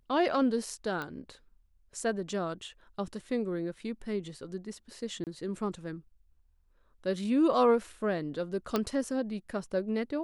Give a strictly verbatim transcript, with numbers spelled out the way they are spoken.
"I understand," said the judge, after fingering a few pages of the dispositions in front of him, "that you are a friend of the Contessa di Castagneto?"